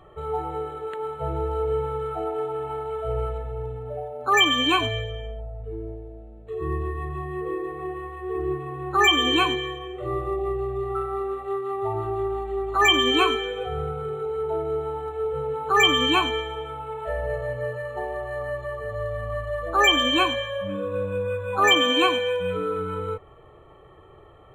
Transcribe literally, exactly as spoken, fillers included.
Oh yeah. Oh yeah. Oh yeah. Oh yeah. Oh yeah. Oh yeah.